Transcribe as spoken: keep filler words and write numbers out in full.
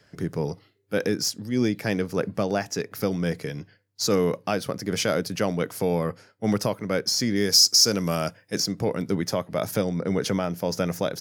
people, but it's really kind of like balletic filmmaking. So I just want to give a shout out to John Wick for, when we're talking about serious cinema, it's important that we talk about a film in which a man falls down a flight of